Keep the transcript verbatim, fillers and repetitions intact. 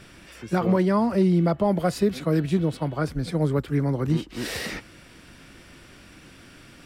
Larmoyant, et il m'a pas embrassé, parce qu'à l'habitude on s'embrasse, bien sûr, on se voit tous les vendredis. Mmh, mmh.